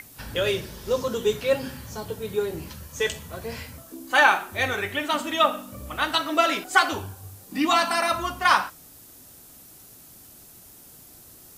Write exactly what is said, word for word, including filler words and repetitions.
Yoi, lu kudu bikin satu video ini. Sip. Oke. Okay. Saya, Eno dari Clean Sound Studio, menantang kembali satu Diwatara Putra.